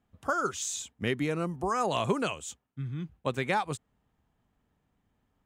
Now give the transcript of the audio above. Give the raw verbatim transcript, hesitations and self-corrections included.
purse, maybe an umbrella. Who knows? Mm-hmm. What they got was